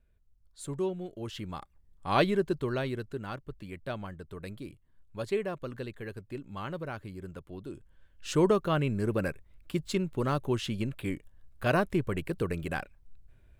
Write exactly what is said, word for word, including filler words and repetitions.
Tsutomu ஓஷிமா ஆயிரத்து தொள்ளாயிரத்து நாற்பத்து எட்டாம் ஆண்டு தொடங்கி வசேடா பல்கலைக்கழகத்தில் மாணவராக இருந்தபோது, ஷோடோகானின் நிறுவனர் கிச்சின் புனாகோஷியின் கீழ் கராத்தே படிக்கத் தொடங்கினார்.